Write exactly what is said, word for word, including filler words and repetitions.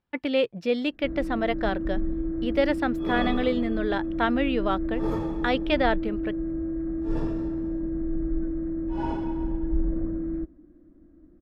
തമിഴ്നാട്ടിലെ ജല്ലിക്കെട്ട് സമരക്കാർക്ക് ഇതര സംസ്ഥാനങ്ങളിൽ നിന്നുള്ള തമിഴ് യുവാക്കൾ ഐക്യദാർഢ്യം പ്രഖ്യാപിച്ചു.